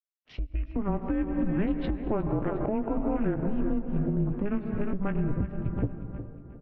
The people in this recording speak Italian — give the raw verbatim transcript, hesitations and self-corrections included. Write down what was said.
Si dicono bene invece quando raccolgono le rime di un intero sistema linguistico.